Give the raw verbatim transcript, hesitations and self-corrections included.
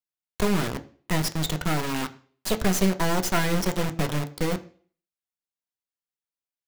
"What?" asked Mister Carlyle, suppressing all signs of incredulity.